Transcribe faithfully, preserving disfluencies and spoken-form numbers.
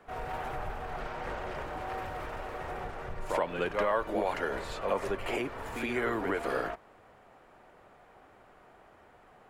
From the dark waters of the Cape Fear River